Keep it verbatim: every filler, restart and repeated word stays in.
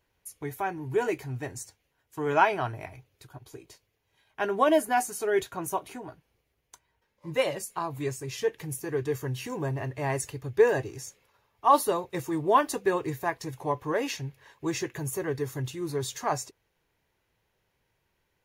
we find really convinced for relying on A I to complete, and when it's necessary to consult human. This obviously should consider different human and A I's capabilities. Also, if we want to build effective cooperation, we should consider different users' trust